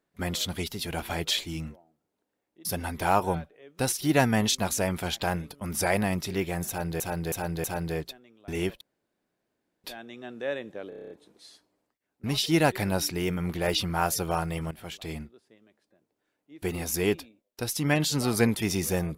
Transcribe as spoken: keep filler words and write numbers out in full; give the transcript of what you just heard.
Menschen richtig oder falsch liegen, sondern darum, dass jeder Mensch nach seinem Verstand und seiner Intelligenz handelt, handelt, handelt, handelt, lebt. Nicht jeder kann das Leben im gleichen Maße wahrnehmen und verstehen. Wenn ihr seht, dass die Menschen so sind, wie sie sind,